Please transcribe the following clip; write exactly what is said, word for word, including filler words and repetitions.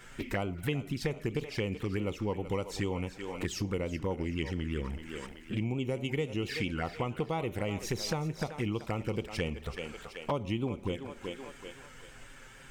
circa il ventisette per cento della sua popolazione, che supera di poco i dieci milioni. L'immunità di gregge oscilla a quanto pare fra il sessanta e l'ottanta per cento. Oggi dunque